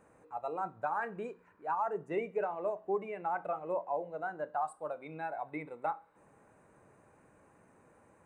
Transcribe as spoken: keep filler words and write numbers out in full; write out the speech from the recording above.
அதெல்லாம் தாண்டி யார் ஜெயிக்கிறாங்களோ கொடியை நாட்டுறாங்களோ அவங்க தான் இந்த டாஸ்கோட வின்னர் அப்படின்றது தான்.